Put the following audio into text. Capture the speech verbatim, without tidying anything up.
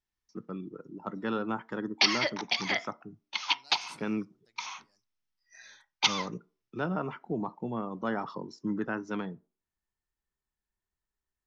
فالهرجله اللي انا هحكي لك دي كلها عشان كنت في مدرسه حكومه. كان اه لا لا انا حكومه حكومه ضايعه خالص من بتاع زمان.